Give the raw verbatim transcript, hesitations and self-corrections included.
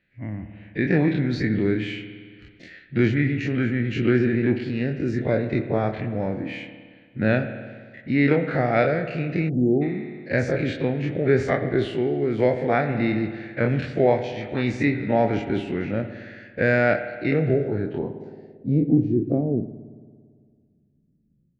Hum. Ele tem oito mil seguidores. dois mil e vinte e um, dois mil e vinte e dois ele vendeu quinhentos e quarenta e quatro imóveis, né? E ele é um cara que entendeu essa questão de conversar com pessoas, o offline dele é muito forte, de conhecer novas pessoas, né? É, ele é um bom corretor. E o digital